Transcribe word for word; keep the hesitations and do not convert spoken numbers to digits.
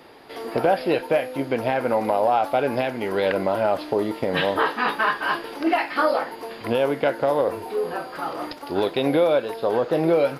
If that's the effect you've been having on my life, I didn't have any red in my house before you came along. We got color. Yeah, we got color. We do have color. Looking good. It's a looking good.